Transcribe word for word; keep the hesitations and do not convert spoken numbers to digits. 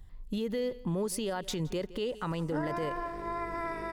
இது மூசி ஆற்றின் தெற்கே அமைந்துள்ளது.